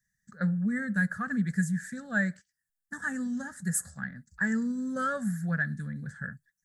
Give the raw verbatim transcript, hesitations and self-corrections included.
a weird dichotomy because you feel like, no, I love this client. I love what I'm doing with her.